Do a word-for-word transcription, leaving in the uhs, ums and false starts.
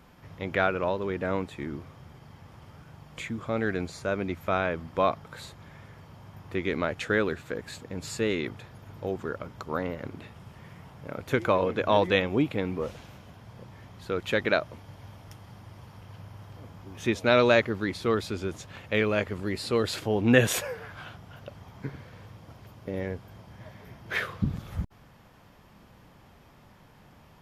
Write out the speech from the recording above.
and got it all the way down to two hundred seventy-five bucks to get my trailer fixed, and saved over a grand. You know, it took all the all damn weekend, but so check it out. See, it's not a lack of resources, it's a lack of resourcefulness. And whew.